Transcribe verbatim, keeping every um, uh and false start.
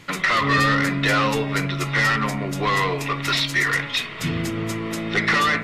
Uncover and delve into the paranormal world of the spirit. The current